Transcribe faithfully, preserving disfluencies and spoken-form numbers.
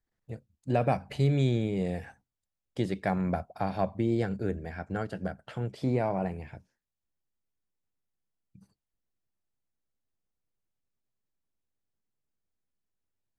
แล้วแบบพี่มีกิจกรรมแบบอ่าฮอบบี้อย่างอื่นไหมครับนอกจากแบบท่องเที่ยวอะไรเงี้ยครับ